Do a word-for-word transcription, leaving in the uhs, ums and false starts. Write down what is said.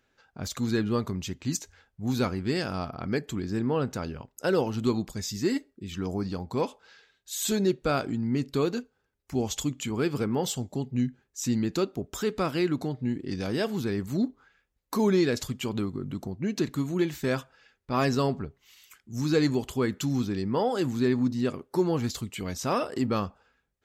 à ce que vous avez besoin comme checklist, vous arrivez à, à mettre tous les éléments à l'intérieur. Alors, je dois vous préciser, et je le redis encore, ce n'est pas une méthode pour structurer vraiment son contenu. C'est une méthode pour préparer le contenu. Et derrière, vous allez vous coller la structure de, de contenu telle que vous voulez le faire. Par exemple, vous allez vous retrouver avec tous vos éléments et vous allez vous dire comment je vais structurer ça. Et ben,